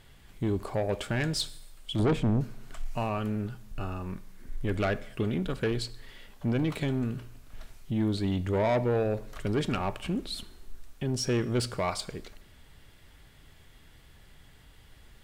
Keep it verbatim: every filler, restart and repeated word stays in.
you call transition on um, your Glide Luna interface, and then you can use the drawable transition options and say with crossfade.